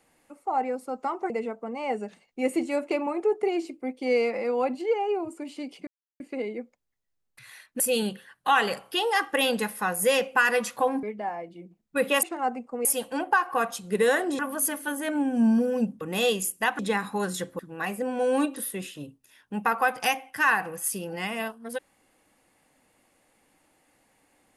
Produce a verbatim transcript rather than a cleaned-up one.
fora. E eu sou tão partida japonesa. E esse dia eu fiquei muito triste, porque eu odiei o sushi que veio. Assim, olha, quem aprende a fazer, para de comer. Verdade. Porque assim, um pacote grande para você fazer muito japonês, dá para de arroz japonês, mas é muito sushi. Um pacote é caro, assim, né?